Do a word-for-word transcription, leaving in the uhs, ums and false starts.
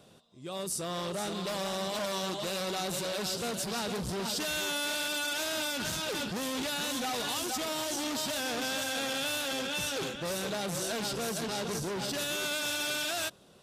یا سارالله دل از عشقت مدهوشه روی نوام چاوشه دل از عشقت مدهوشه